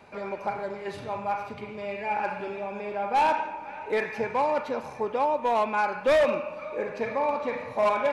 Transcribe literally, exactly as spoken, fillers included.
مکرم اسلام وقتی که مهره از دنیا می رود، ارتباط خدا با مردم، ارتباط خالق